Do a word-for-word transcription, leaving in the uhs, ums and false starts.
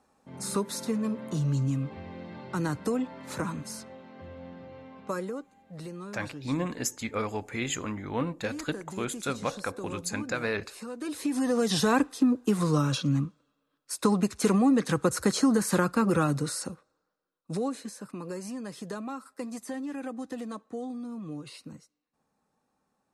Собственным именем. Anatole France. Полет длиной. Dank ihnen ist die Europäische Union der drittgrößte Wodka-Produzent der Welt. Филадельфия выдалась жарким и влажным. Столбик термометра подскочил до сорока градусов. В офисах, магазинах и домах кондиционеры работали на полную мощность.